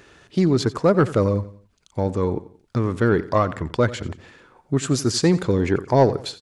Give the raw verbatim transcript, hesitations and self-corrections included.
He was a clever fellow, although of a very odd complexion, which was the same color as your olives.